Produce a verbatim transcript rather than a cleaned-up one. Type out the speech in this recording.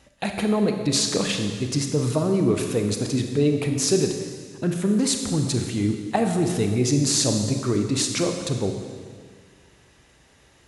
Economic discussion, it is the value of things that is being considered, and from this point of view, everything is in some degree destructible.